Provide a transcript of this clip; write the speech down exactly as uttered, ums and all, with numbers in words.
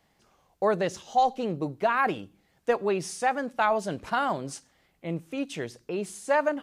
Or this hulking Bugatti that weighs seven thousand pounds and features a seven